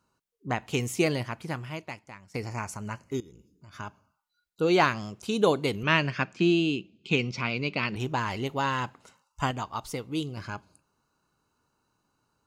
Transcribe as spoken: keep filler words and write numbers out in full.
แบบเคนเซียนเลยครับที่ทำให้แตกต่างเศรษฐศาสตร์สำนักอื่นนะครับตัวอย่างที่โดดเด่นมากนะครับที่เคนใช้ในการอธิบายเรียกว่า paradox of saving นะครับ